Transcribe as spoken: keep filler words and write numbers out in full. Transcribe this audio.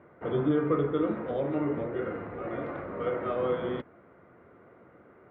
പരിചയപ്പെടുത്തലും ഓർമ്മകൾ പങ്കിടലും ആണ് ഈ